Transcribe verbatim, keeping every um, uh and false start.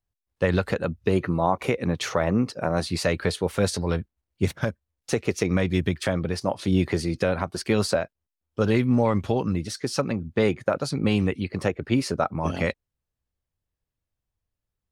They look at a big market and a trend. And as you say, Chris, well, first of all, you know, ticketing may be a big trend, but it's not for you because you don't have the skill set. But even more importantly, just because something big, that doesn't mean that you can take a piece of that market.